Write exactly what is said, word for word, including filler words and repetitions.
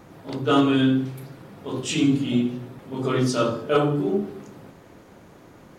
oddamy odcinki w okolicach Ełku,